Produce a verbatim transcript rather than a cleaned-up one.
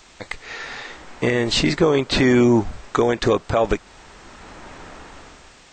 And she's going to go into a pelvic